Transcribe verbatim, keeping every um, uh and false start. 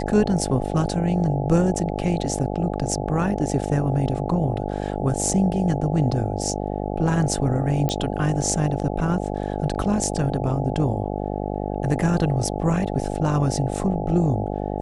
curtains were fluttering, and birds in cages that looked as bright as if they were made of gold were singing at the windows. Plants were arranged on either side of the path and clustered about the door, and the garden was bright with flowers in full bloom,